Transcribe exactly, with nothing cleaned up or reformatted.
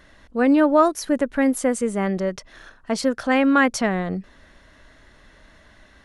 When your waltz with the princess is ended, I shall claim my turn.